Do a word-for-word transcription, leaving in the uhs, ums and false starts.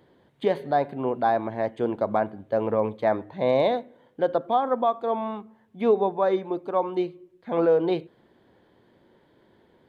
chết đại khnu đại mà hai chôn cả ban từng tầng rong chạm thế là tập phá ra bao cầm dù bao vây mùi cầm đi khang lơ đi